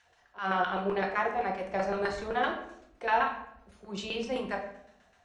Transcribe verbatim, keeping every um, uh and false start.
amb una carta, en aquest cas el Nacional, que fugís d'interpretar